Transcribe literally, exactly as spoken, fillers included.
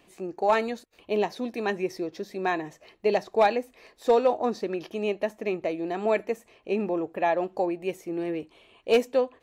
cinco años en las últimas dieciocho semanas, de las cuales solo once mil quinientas treinta y una muertes involucraron COVID diecinueve. Esto